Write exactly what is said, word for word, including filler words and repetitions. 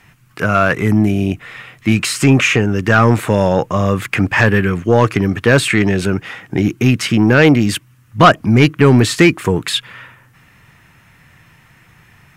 uh, in the the extinction, the downfall of competitive walking and pedestrianism in the eighteen nineties. But make no mistake, folks,